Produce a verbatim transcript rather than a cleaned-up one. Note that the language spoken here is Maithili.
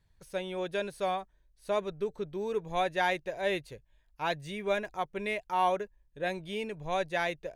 संयोजनसँ सब दुःख दूर भऽ जाइत अछि आ जीवन अपने आओर रङीन भऽ जाइत अछि।